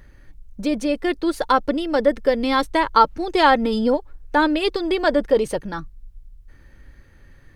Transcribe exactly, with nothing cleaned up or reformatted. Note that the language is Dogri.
जे जेकर तुस अपनी मदद करने आस्तै आपूं त्यार नेईं ओ तां में तुं'दी मदद करी सकनां।